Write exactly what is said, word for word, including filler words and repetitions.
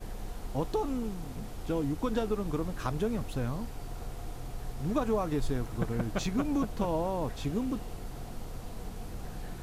어떤 저 유권자들은 그러면 감정이 없어요. 누가 좋아하겠어요 그거를. 지금부터 지금부터